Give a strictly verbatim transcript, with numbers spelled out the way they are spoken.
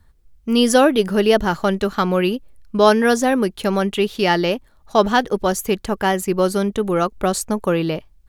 নিজৰ দীঘলীয়া ভাষণটো সামৰি বনৰজাৰ মুখ্যমন্ত্ৰী শিয়ালে সভাত উপস্থিত থকা জীৱ জন্তুবোৰক প্ৰশ্ন কৰিলে